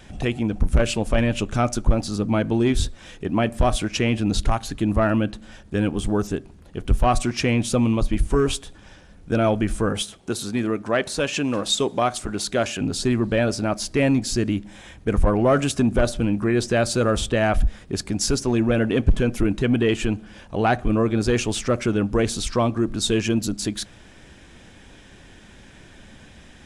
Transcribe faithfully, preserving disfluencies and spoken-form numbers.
taking the professional financial consequences of my beliefs, it might foster change in this toxic environment, then it was worth it. If to foster change someone must be first, then I will be first. This is neither a gripe session nor a soapbox for discussion. The city of Urbana is an outstanding city, but if our largest investment and greatest asset, our staff, is consistently rendered impotent through intimidation, a lack of an organizational structure that embraces strong group decisions, it seeks